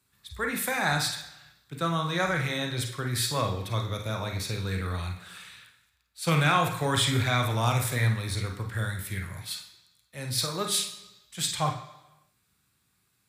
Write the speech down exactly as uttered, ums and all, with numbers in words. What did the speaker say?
It's pretty fast, but then on the other hand is pretty slow. We'll talk about that, like I say, later on. So now, of course, you have a lot of families that are preparing funerals. And so let's just talk